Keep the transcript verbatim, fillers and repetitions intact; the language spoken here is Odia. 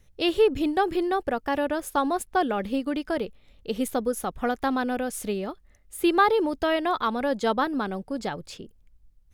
ଏହି ଭିନ୍ନ ଭିନ୍ନ ପ୍ରକାରର ସମସ୍ତ ଲଢ଼େଇଗୁଡ଼ିକରେ ଏହିସବୁ ସଫଳତାମାନର ଶ୍ରେୟ ସୀମାରେ ମୁତୟନ ଆମର ଯବାନମାନଙ୍କୁ ଯାଉଛି ।